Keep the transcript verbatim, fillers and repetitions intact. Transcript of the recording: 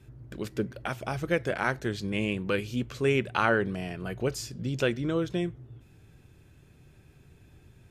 with the I, I forgot the actor's name, but he played Iron Man. Like, what's he like? Do you know his name?